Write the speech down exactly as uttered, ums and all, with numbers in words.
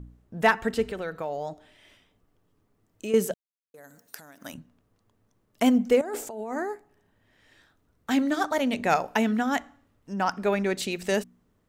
that particular goal is here currently. And therefore, I'm not letting it go. I am not not going to achieve this.